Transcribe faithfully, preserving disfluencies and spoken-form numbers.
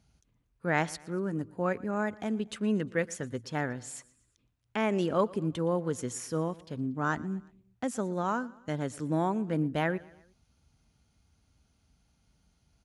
Grass grew in the courtyard and between the bricks of the terrace, and the oaken door was as soft and rotten as a log that has long been buried.